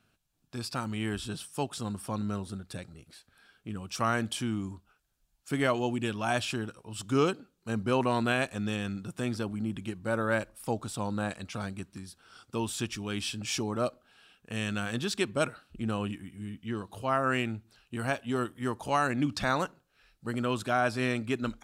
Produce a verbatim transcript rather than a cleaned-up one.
this time of year is just focusing on the fundamentals and the techniques. You know, trying to figure out what we did last year that was good and build on that, and then the things that we need to get better at, focus on that and try and get these those situations shored up, and uh, and just get better. You know, you, you're acquiring you're ha you're you're acquiring new talent, bringing those guys in, getting them